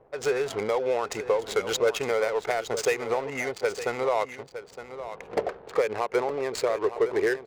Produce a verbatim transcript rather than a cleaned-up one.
as is with no warranty, folks. So just let you know that we're passing the statements on to you instead of sending it to auction. Let's go ahead and hop in on the inside real quickly here.